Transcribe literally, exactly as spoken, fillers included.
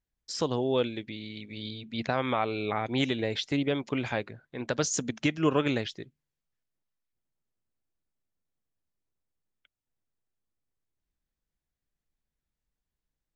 الوصل هو اللي بي... بي... بيتعامل مع العميل اللي هيشتري، بيعمل كل حاجة، انت بس بتجيب له الراجل اللي هيشتري.